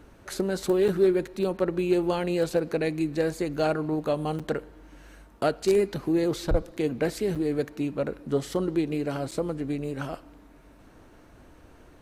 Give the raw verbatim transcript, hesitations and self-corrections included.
में सोए हुए व्यक्तियों पर भी ये वाणी असर करेगी, जैसे गारुड़ का मंत्र अचेत हुए उस सर्प के डसे हुए व्यक्ति पर, जो सुन भी नहीं रहा, समझ भी नहीं रहा,